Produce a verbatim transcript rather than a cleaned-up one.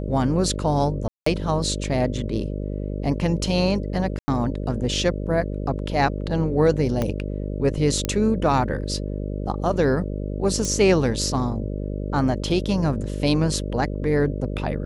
One was called The Lighthouse Tragedy and contained an account of the shipwreck of Captain Worthylake with his two daughters. The other was a sailor's song on the taking of the famous Blackbeard the pirate.